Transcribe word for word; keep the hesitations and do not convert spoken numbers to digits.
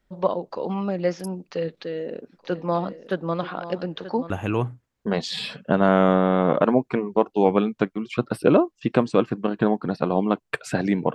كأب أو كأم لازم ت- ت- تضمن تضمنوا حق بنتكم. لا حلوة. ماشي. انا انا ممكن برضو عقبال انت تجيب لي شويه اسئله في كام سؤال في دماغي كده، ممكن اسالهم لك سهلين برضو.